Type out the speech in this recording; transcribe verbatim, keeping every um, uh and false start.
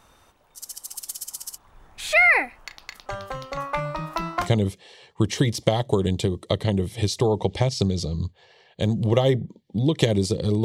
Sure. Kind of retreats backward into a kind of historical pessimism. And what I look at is a